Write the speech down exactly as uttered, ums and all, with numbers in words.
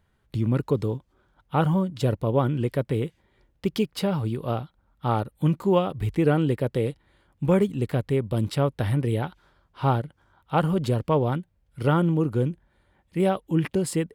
tumour ᱠᱚᱫᱚ ᱟᱨᱦᱚᱸ ᱡᱟᱨᱯᱟᱣᱟᱱ ᱞᱮᱠᱟᱛᱮ ᱛᱤᱠᱤᱪᱪᱷᱟ ᱦᱩᱭᱩᱜᱼᱟ ᱟᱨ ᱩᱱᱠᱩᱣᱟᱜ ᱵᱷᱤᱛᱤᱨᱟᱱ ᱞᱮᱠᱟᱛᱮ ᱵᱟᱹᱲᱤᱡ ᱞᱮᱠᱟᱛᱮ ᱵᱟᱧᱪᱟᱣ ᱛᱟᱦᱮᱱ ᱨᱮᱭᱟᱜ ᱦᱟᱨ ᱟᱨᱦᱚᱸ ᱡᱟᱨᱯᱟᱣᱟᱱ ᱨᱟᱱ ᱢᱩᱨᱜᱟᱹᱱ ᱨᱮᱭᱟᱜ ᱩᱞᱴᱟᱹ ᱥᱮᱫ